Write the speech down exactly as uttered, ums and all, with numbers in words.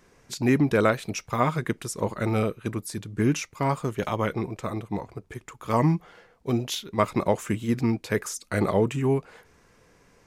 Neben der leichten Sprache gibt es auch eine reduzierte Bildsprache. Wir arbeiten unter anderem auch mit Piktogrammen und machen auch für jeden Text ein Audio.